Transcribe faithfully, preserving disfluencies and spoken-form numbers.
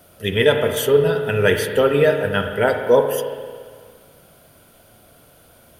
Primera persona en la història en emprar cops